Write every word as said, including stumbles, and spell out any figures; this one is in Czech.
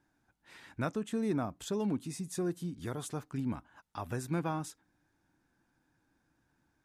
Natočil ji na přelomu tisíciletí Jaroslav Klíma a vezme vás